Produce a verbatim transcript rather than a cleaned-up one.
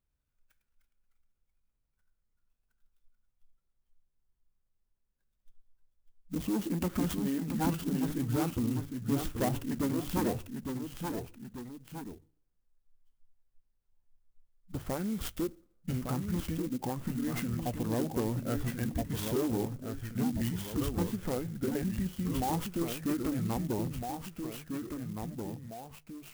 The source interface name used in this example is fast Ethernet zero. The final step in completing the configuration of a router as an N T P server will be to specify the N T P master straight-away number